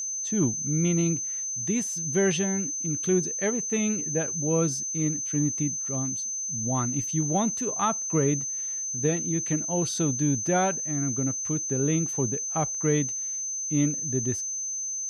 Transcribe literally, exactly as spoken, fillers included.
two, meaning this version includes everything that was in Trinity Drums one. If you want to upgrade, then you can also do that, and I'm going to put the link for the upgrade in the description.